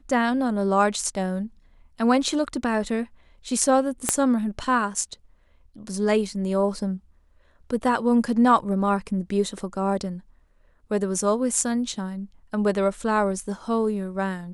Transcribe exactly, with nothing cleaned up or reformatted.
down on a large stone, and when she looked about her, she saw that the summer had passed. It was late in the autumn, but that one could not remark in the beautiful garden, where there was always sunshine, and where there were flowers the whole year round.